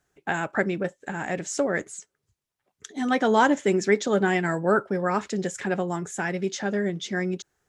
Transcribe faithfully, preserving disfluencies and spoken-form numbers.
uh, pardon me, with uh, Out of Sorts. And like a lot of things, Rachel and I in our work, we were often just kind of alongside of each other and cheering each